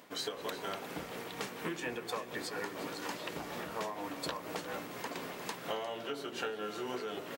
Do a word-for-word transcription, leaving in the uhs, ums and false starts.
Stuff like that. Who'd you end up talking to? How long were you talking to him? Um, just the trainers. It wasn't